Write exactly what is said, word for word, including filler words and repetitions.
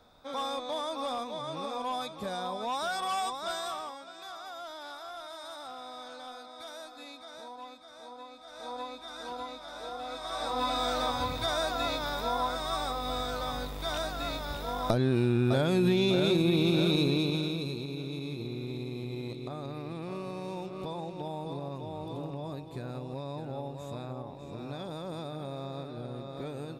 ظهرك ورفعنا لك ذكرك الذي أنقض ظهرك ورفعنا لك